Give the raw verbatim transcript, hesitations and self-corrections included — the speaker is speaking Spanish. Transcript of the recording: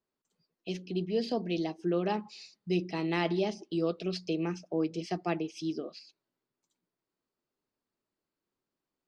Escribió sobre la flora de Canarias y otros temas hoy desaparecidos.